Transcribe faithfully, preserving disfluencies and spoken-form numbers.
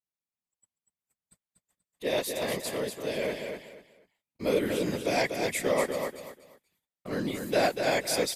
Gas tanks right there. Motors in the back of the truck. Underneath that access